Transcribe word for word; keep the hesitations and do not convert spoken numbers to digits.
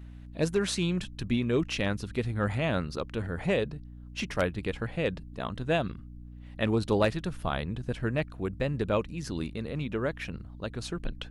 As there seemed to be no chance of getting her hands up to her head, she tried to get her head down to them, and was delighted to find that her neck would bend about easily in any direction, like a serpent.